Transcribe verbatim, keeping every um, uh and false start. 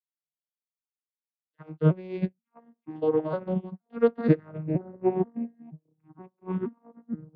장점이 서로 하는